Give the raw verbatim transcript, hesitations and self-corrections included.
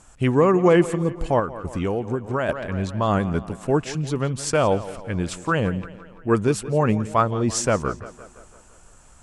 He rode away from the park with the old regret in his mind that the fortunes of himself and his friend were this morning finally severed.